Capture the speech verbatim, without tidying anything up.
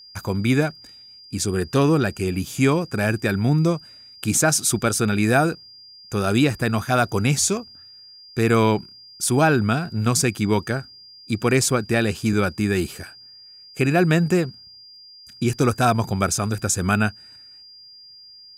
con vida y sobre todo la que eligió traerte al mundo. Quizás su personalidad todavía está enojada con eso, pero su alma no se equivoca y por eso te ha elegido a ti de hija. Generalmente, y esto lo estábamos conversando esta semana,